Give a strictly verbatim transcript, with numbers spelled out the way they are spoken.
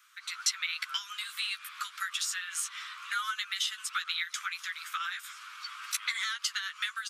to make all new vehicle purchases non-emissions by the year twenty thirty-five. And add to that, members